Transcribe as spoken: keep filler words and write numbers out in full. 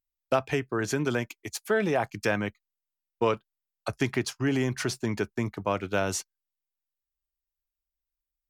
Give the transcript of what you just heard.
That paper is in the link. It's fairly academic, but I think it's really interesting to think about it as